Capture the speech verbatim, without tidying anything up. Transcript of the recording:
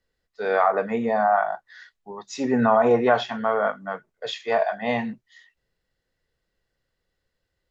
عالمية، وبتسيب النوعية دي عشان ما ما بيبقاش فيها أمان.